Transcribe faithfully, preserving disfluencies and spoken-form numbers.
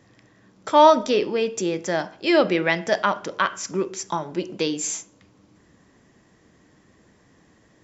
Called Gateway Theatre, it will be rented out to arts groups on weekdays.